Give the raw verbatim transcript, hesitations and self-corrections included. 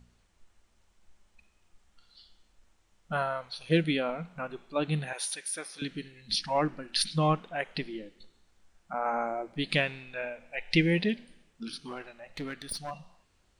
Um, so here we are. Now the plugin has successfully been installed, but it's not active yet. Uh, we can uh, activate it. Let's go ahead and activate this one.